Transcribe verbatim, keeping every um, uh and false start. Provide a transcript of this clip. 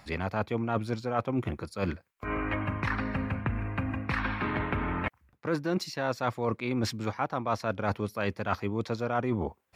ዜናታት እዮም ናብ ዝርዝራቶም ክንቅጽል ፕሬዝዳንት ኢሳያስ አፈወርቂ ምስ ብዙሓት ኣምባሳደራት ወጻኢ ተራኺቡ ተዘራሪቡ